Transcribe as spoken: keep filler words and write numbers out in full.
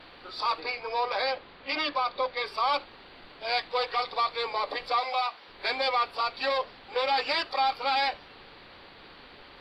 साथी इन्वॉल्व है। इन्हीं बातों के साथ कोई गलत बातें माफी चाहूंगा। धन्यवाद साथियों, मेरा यही प्रार्थना है